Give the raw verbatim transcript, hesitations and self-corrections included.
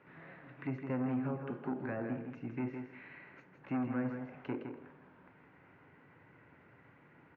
Please tell me how to cook garlic chives steamed rice cake.